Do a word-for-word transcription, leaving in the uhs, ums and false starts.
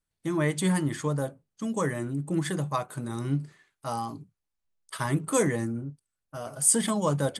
因为就像你说的，中国人共事的话，可能呃谈个人呃私生活的